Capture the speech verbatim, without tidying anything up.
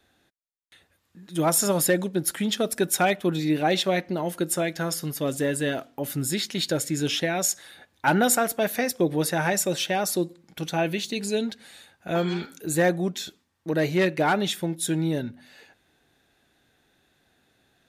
Du hast es auch sehr gut mit Screenshots gezeigt, wo du die Reichweiten aufgezeigt hast, und zwar sehr, sehr offensichtlich, dass diese Shares, anders als bei Facebook, wo es ja heißt, dass Shares so total wichtig sind, ähm, sehr gut oder hier gar nicht funktionieren.